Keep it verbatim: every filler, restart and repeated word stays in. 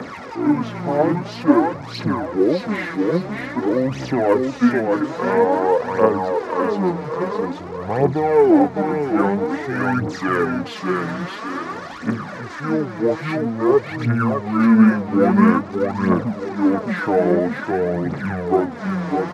His handset to watch, also I think uh, as, as, a, as his mother of young kids, and if you're watching that, do you really want to, want to your child, child, you want, you want